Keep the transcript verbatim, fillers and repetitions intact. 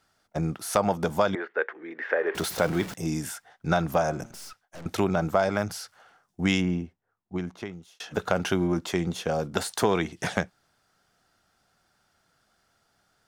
And some of the values that we decided to stand with is nonviolence. And through nonviolence, we will change the country, we will change uh, the story